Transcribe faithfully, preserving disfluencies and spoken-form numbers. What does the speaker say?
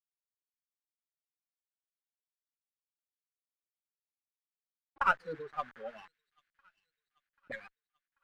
大致都差不多吧。